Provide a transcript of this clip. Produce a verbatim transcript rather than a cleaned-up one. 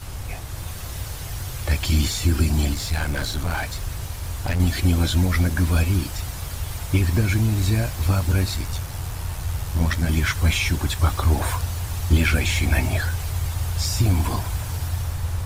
Такие силы нельзя назвать, о них невозможно говорить, их даже нельзя вообразить. Можно лишь пощупать покров, лежащий на них, символ,